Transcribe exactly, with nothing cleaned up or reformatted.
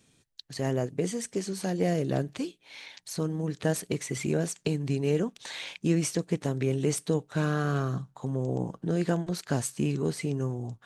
O sea, las veces que eso sale adelante son multas excesivas en dinero y he visto que también les toca como, no digamos castigo, sino